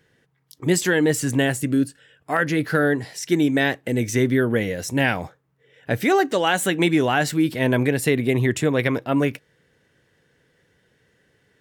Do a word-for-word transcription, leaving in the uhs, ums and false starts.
Mister and Missus Nasty Boots, R J Kern, Skinny Matt, and Xavier Reyes. Now, I feel like the last, like maybe last week, and I'm going to say it again here too, I'm like, I'm, I'm like,